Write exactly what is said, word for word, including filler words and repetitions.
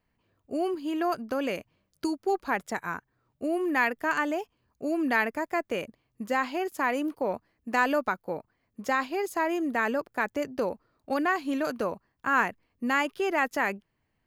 ᱩᱢ ᱦᱤᱞᱳᱜ ᱫᱚᱞᱮ ᱛᱩᱯᱩ ᱯᱷᱟᱨᱪᱟᱜᱼᱟ, ᱩᱢ ᱱᱟᱲᱠᱟᱜ ᱟᱞᱮ, ᱩᱢ ᱱᱟᱲᱠᱟ ᱠᱟᱛᱮᱫ ᱡᱟᱦᱮᱨ ᱥᱟᱹᱲᱤᱢ ᱠᱚ ᱫᱟᱞᱚᱵ ᱟᱠᱚ, ᱡᱟᱦᱮᱨ ᱥᱟᱹᱲᱤᱢ ᱫᱟᱞᱚᱵ ᱠᱟᱛᱮᱫ ᱫᱚ ᱚᱱᱟ ᱦᱤᱞᱳᱜ ᱫᱚ ᱟᱨ ᱱᱟᱭᱠᱮ ᱨᱟᱪᱟ